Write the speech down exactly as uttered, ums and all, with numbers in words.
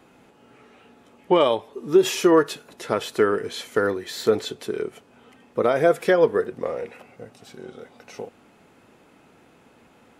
Well, this short tester is fairly sensitive, but I have calibrated mine. I can see there's a control.